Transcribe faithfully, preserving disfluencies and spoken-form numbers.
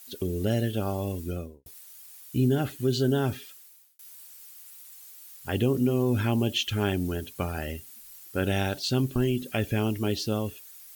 let it all go. Enough was enough. I don't know how much time went by, but at some point I found myself